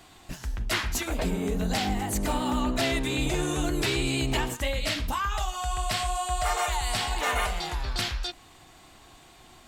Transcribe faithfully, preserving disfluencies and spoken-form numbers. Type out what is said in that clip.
Did you hear the last call, baby? You and me got to stay in power.